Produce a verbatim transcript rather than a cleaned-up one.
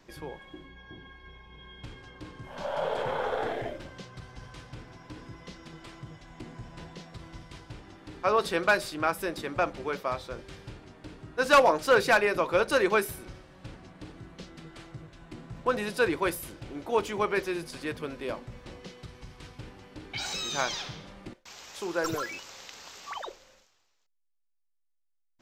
错。他说前半洗马胜，前半不会发生，但是要往这下练走，可是这里会死。问题是这里会死，你过去会被这只直接吞掉。你看，树在那里。